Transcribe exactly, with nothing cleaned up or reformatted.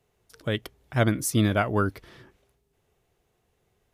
like haven't seen it at work.